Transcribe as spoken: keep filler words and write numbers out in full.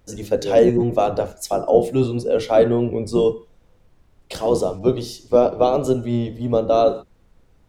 Also, die Verteidigung war da zwar in Auflösungserscheinungen und so. Grausam, wirklich Wa Wahnsinn, wie wie man da